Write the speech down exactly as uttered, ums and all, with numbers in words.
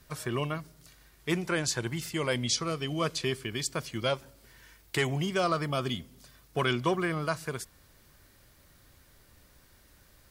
Barcelona, entra en servicio la emisora de U H F de esta ciudad, que unida a la de Madrid por el doble enlace